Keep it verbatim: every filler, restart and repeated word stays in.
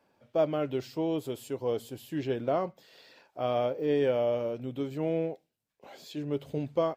pas mal de choses sur euh, ce sujet-là. Euh, et euh, nous devions, si je ne me trompe pas,